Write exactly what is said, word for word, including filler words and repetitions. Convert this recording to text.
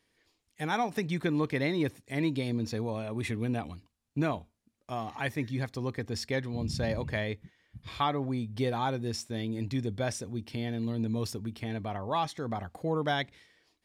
And I don't think you can look at any any game and say, well, uh, we should win that one. No. Uh, I think you have to look at the schedule and say, okay, how do we get out of this thing and do the best that we can and learn the most that we can about our roster, about our quarterback,